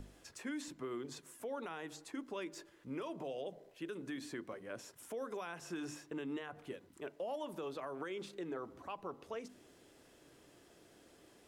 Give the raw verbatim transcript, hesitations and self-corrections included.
two spoons, four knives, two plates, no bowl. She doesn't do soup, I guess. Four glasses and a napkin. And all of those are arranged in their proper place.